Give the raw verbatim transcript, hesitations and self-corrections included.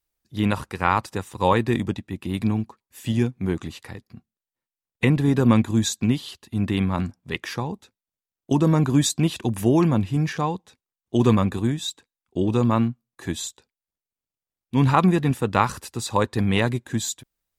je nach Grad der Freude über die Begegnung vier Möglichkeiten. Entweder man grüßt nicht, indem man wegschaut, oder man grüßt nicht, obwohl man hinschaut, oder man grüßt, oder man küsst. Nun haben wir den Verdacht, dass heute mehr geküsst